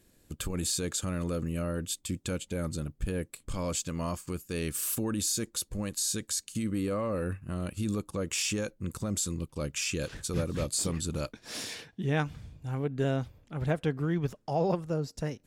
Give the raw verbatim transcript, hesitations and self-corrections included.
twenty-six, one hundred eleven yards, two touchdowns, and a pick. Polished him off with a forty-six point six Q B R. Uh, he looked like shit, and Clemson looked like shit. So that about sums it up. Yeah, I would. Uh, I would have to agree with all of those takes.